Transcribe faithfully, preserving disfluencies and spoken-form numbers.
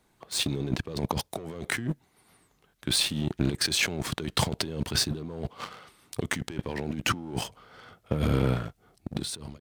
s'il n'en était pas encore convaincu, que si l'accession au fauteuil trente et un précédemment occupé par Jean Dutour euh, de Sir